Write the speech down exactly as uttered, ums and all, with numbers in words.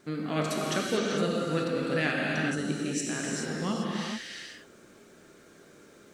arcuk csapott, az akkor volt, amikor elmentem az egyik víztározóba,